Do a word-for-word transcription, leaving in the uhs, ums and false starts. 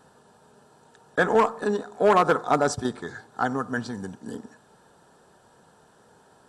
and all, all other, other speakers. I'm not mentioning the name.